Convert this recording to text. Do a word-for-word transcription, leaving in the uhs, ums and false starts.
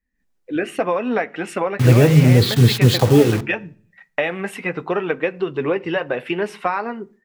لسه بقول لك لسه بقول لك اللي هو بجد ايه، ايام مش ميسي مش كانت مش الكوره اللي طبيعي. بجد. ايام ميسي كانت الكوره اللي بجد، ودلوقتي لا، بقى في ناس فعلا